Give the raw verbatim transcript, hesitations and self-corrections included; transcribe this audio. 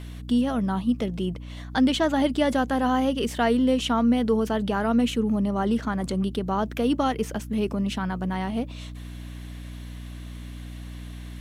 की है और ना ही तरदीद। अंदेशा जाहिर किया जाता रहा है कि इसराइल ने शाम में दो हज़ार ग्यारह में शुरू होने वाली खाना जंगी के बाद कई बार इस असलहे को निशाना बनाया है।